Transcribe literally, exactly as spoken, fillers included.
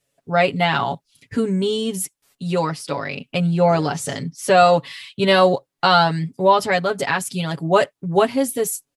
right now who needs your story and your lesson. So, you know, um, Walter, I'd love to ask you, you know, like what, what has this